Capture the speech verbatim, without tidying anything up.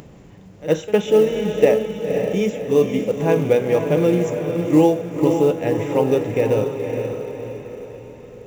Especially that this will be a time when your families grow closer and stronger together.